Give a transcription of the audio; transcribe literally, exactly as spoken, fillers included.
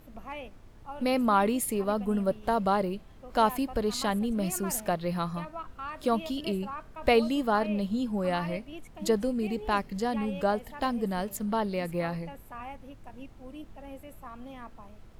ਮੈਂ ਮਾੜੀ ਸੇਵਾ ਗੁਣਵੱਤਾ ਬਾਰੇ ਕਾਫ਼ੀ ਪਰੇਸ਼ਾਨੀ ਮਹਿਸੂਸ ਕਰ ਰਿਹਾ ਹਾਂ ਕਿਉਂਕਿ ਇਹ ਪਹਿਲੀ ਵਾਰ ਨਹੀਂ ਹੋਇਆ ਹੈ ਜਦੋਂ ਮੇਰੇ ਪੈਕੇਜਾਂ ਨੂੰ ਗਲਤ ਢੰਗ ਨਾਲ ਸੰਭਾਲਿਆ ਗਿਆ ਹੈ।